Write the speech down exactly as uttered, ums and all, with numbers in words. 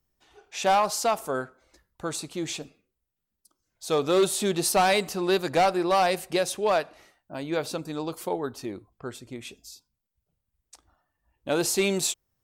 shall suffer persecution. So those who decide to live a godly life, guess what? Uh, you have something to look forward to, persecutions. Now this seems